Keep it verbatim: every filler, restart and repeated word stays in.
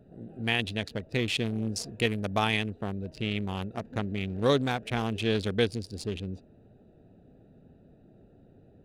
managing expectations, getting the buy-in from the team on upcoming roadmap challenges or business decisions.